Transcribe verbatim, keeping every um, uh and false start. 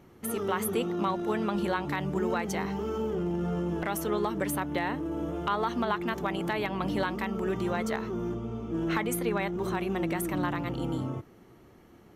plastik maupun menghilangkan bulu wajah. Rasulullah bersabda, Allah melaknat wanita yang menghilangkan bulu di wajah. Hadis riwayat Bukhari menegaskan larangan ini.